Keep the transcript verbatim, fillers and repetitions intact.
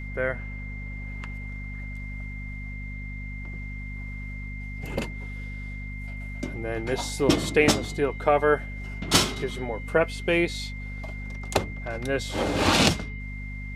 there. And then this little stainless steel cover gives you more prep space. And this